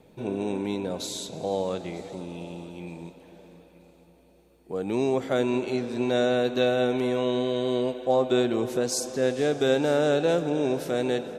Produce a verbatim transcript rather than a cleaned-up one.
من الصالحين ونوحا إذ نادى من قبل فاستجبنا له فنجيناه